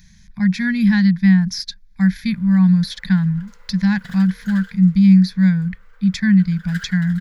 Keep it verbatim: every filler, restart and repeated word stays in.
Our journey had advanced, our feet were almost come, to that odd fork in being's road, eternity by turn.